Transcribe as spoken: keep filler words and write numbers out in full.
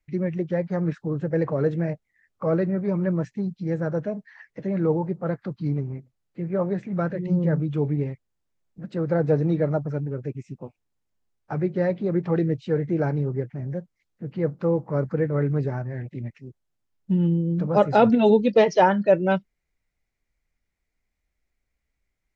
Ultimately क्या है कि हम स्कूल से पहले कॉलेज में आए, कॉलेज में भी हमने मस्ती की है ज्यादातर, इतने लोगों की परख तो की नहीं है, क्योंकि ऑब्वियसली बात है, ठीक है हम्म। अभी जो भी है, बच्चे उतना जज नहीं करना पसंद करते किसी को। अभी क्या है कि अभी थोड़ी मेच्योरिटी लानी होगी अपने अंदर, क्योंकि अब तो कॉर्पोरेट वर्ल्ड में जा रहे हैं अल्टीमेटली। तो हम्म, बस और इसी। अब लोगों की पहचान करना